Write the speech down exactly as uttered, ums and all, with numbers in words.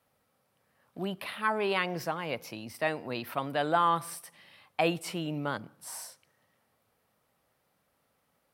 We carry anxieties, don't we, from the last eighteen months.